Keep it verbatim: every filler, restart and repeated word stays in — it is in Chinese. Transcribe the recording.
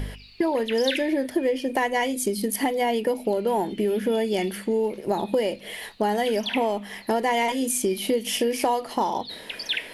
就我觉得，就是特别是大家一起去参加一个活动，比如说演出、晚会，完了以后，然后大家一起去吃烧烤，